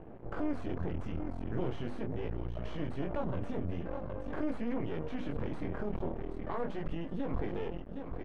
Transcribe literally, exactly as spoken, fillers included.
科学配给，弱势训练，视觉大脑建立，科学用眼知识培训科普 ，R G P 验配类。